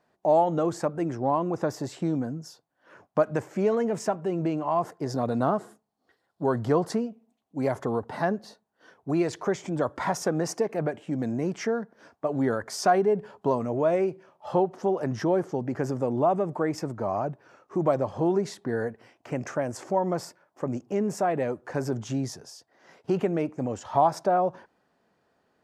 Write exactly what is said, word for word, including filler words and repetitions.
all know something's wrong with us as humans, but the feeling of something being off is not enough. We're guilty. We have to repent. We as Christians are pessimistic about human nature, but we are excited, blown away, hopeful, and joyful because of the love of grace of God, who by the Holy Spirit can transform us from the inside out because of Jesus. He can make the most hostile,